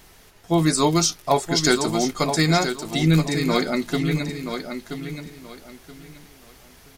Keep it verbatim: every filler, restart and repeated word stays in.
Provisorisch aufgestellte Wohncontainer dienen den Neuankömmlingen